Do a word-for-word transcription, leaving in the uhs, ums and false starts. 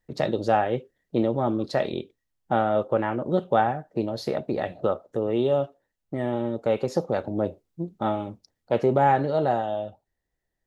chạy đường dài ấy, thì nếu mà mình chạy uh, quần áo nó ướt quá thì nó sẽ bị ảnh hưởng tới uh, cái cái sức khỏe của mình. Uh, cái thứ ba nữa là